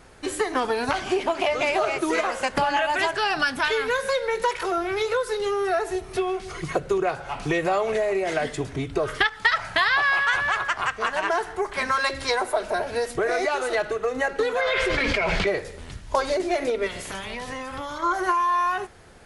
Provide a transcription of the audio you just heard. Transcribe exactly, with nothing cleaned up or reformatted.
Dice no, ¿verdad? Ok, ok, ok. Con refresco de manzana. Que no se meta conmigo, señora, así tú. Criatura, le da un aire a la Chupitos. Nada más porque no le quiero faltar al respeto. Bueno, ya, doña Tura, doña Tura. Te voy a explicar. ¿Qué? Hoy es mi aniversario de boda.